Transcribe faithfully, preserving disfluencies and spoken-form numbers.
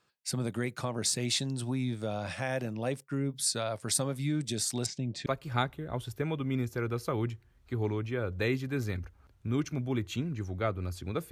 some of the great conversations we've uh, had in life groups. Uh, for some of you, just listening to... Ataque hacker ao sistema do Ministério da Saúde, que rolou dia dez de dezembro. No último boletim, divulgado na segunda-feira,